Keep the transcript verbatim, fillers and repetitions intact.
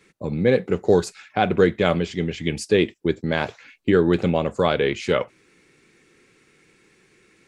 a minute. But of course, had to break down Michigan, Michigan State with Matt here with him on a Friday show.